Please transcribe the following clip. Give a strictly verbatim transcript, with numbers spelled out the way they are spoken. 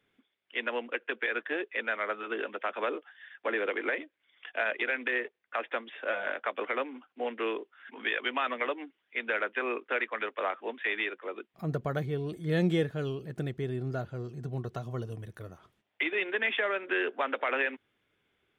இன்னமும் எட்டு பேருக்கு என்ன நடந்தது என்ற தகவல் வெளிவரவில்லை. இரண்டு கஸ்டம்ஸ் கப்பல்களும் மூன்று விமானங்களும் இந்த இடத்தில் தேடிக்கொண்டிருப்பதாகவும் செய்தி இருக்கிறது. அந்த படகில் இலங்கையர்கள் எத்தனை பேர் இருந்தார்கள், இது போன்ற தகவல் எதுவும் இருக்கிறதா? இது இந்தோனேஷியாவிலிருந்து வந்த படகு